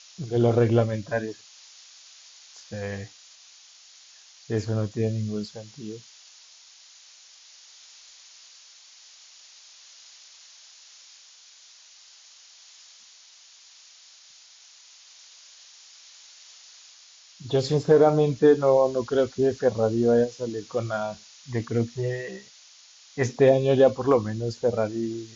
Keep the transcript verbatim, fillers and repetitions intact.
de los reglamentarios. Sí, sí, eso no tiene ningún sentido. Yo sinceramente no, no creo que Ferrari vaya a salir con nada. Yo creo que este año ya por lo menos Ferrari